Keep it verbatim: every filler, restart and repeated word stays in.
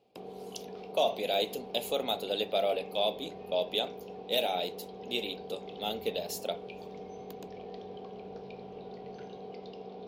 Copyright è formato dalle parole copy, copia, e right, diritto, ma anche destra.